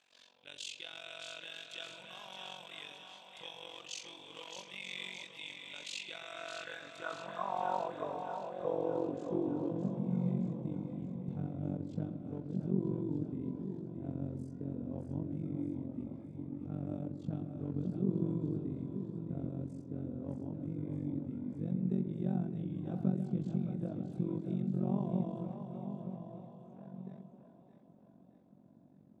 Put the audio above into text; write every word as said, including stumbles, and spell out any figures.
لشکر جوانای ترشور امیدیم، لشکر جوانای ترشور امیدیم، پرچم رو به زودی از در آقا میدیم، پرچم رو به زودی از در آقا میدیم. زندگی یعنی نفس کشیدم تو این راه،